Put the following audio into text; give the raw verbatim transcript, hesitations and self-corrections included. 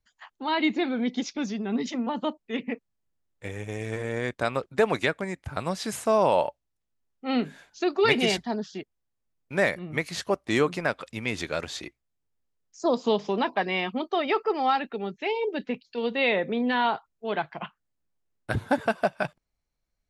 周り全部メキシコ人なのに混ざって。ええたの、でも逆に楽しそうん。すう。ごいね、メキシ、楽しい。ね、うん。メキシコって陽気なイメージがあるし。そうそうそう。なんかね、本当良くも悪くも全部適当で、みんなおおらか。